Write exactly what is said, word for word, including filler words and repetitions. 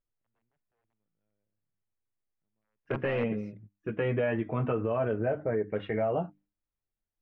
Você Uma área tem, assim. você tem ideia de quantas horas é para chegar lá?